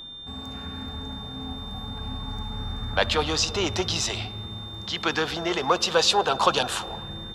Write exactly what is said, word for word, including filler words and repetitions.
Ma curiosité est aiguisée. Qui peut deviner les motivations d'un Krogan fou?